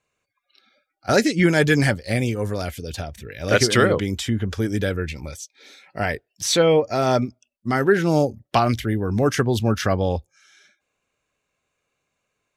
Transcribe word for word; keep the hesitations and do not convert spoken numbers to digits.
I like that you and I didn't have any overlap for the top three. I like That's it true. Being two completely divergent lists. All right. So um, my original bottom three were More Tribbles, More Trouble,